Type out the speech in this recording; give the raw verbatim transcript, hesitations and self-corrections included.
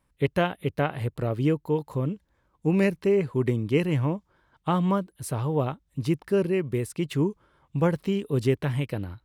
ᱮᱴᱟᱜ ᱮᱴᱟᱜ ᱦᱮᱯᱨᱟᱣᱤᱭᱟᱹ ᱠᱚ ᱠᱷᱚᱱ ᱩᱢᱮᱨ ᱛᱮ ᱦᱩᱰᱤᱧ ᱜᱮ ᱨᱮᱦᱚᱸ ᱟᱦᱚᱢᱚᱫ ᱥᱟᱦᱚ ᱟᱜ ᱡᱤᱛᱠᱟᱹᱨ ᱨᱮ ᱵᱮᱥ ᱠᱤᱪᱷᱩ ᱵᱟᱹᱲᱛᱤ ᱚᱡᱮ ᱛᱟᱦᱮᱸ ᱠᱟᱱᱟ ᱾